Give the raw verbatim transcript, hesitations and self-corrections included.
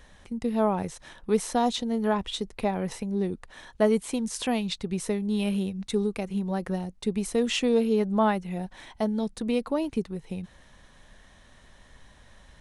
into her eyes with such an enraptured, caressing look that it seemed strange to be so near him, to look at him like that, to be so sure he admired her, and not to be acquainted with him.